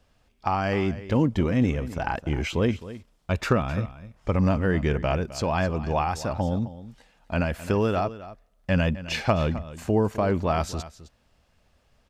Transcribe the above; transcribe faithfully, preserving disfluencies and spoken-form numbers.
I don't do any of that usually. I try, but I'm not very good about it. So I have a glass at home, and I fill it up, and I chug four or five glasses